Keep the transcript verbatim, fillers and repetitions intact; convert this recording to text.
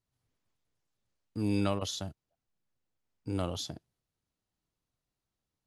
No lo sé, no lo sé.